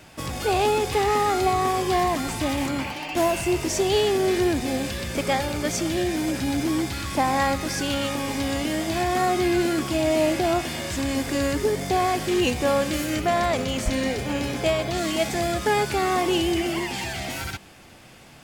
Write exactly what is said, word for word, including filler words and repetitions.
目からやせファーストシングルセカンドシングルサードシングルあるけど作った人沼に住んでるやつばかり